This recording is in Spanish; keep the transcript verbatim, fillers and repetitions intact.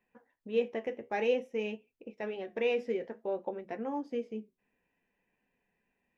vi esta, ¿qué te parece? Está bien el precio, yo te puedo comentar, no, sí, sí.